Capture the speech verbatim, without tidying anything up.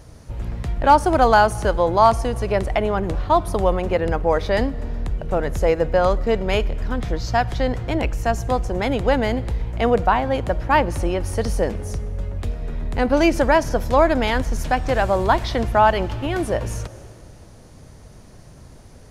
It also would allow civil lawsuits against anyone who helps a woman get an abortion. Opponents say the bill could make contraception inaccessible to many women and would violate the privacy of citizens. And police arrest a Florida man suspected of election fraud in Kansas.